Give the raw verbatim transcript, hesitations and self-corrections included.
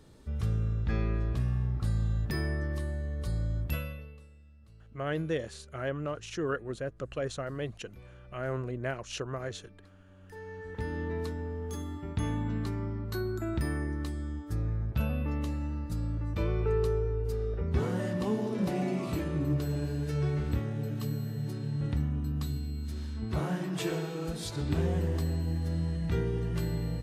Mind this, I am not sure it was at the place I mentioned. I only now surmise it. I'm only human. I'm just a man.